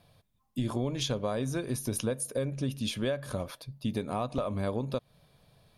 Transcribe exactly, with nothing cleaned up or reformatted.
Ironischerweise ist es letztendlich die Schwerkraft, die den Adler am Herunterfallen